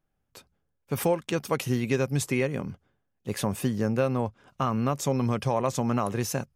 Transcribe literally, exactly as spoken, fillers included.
För folket var kriget ett mysterium, liksom fienden och annat som de hört talas om men aldrig sett.